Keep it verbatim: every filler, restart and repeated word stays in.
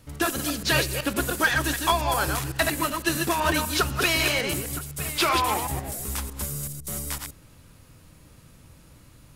Tell the D J to put the round is on. Everyone to the party, jump in. Jump.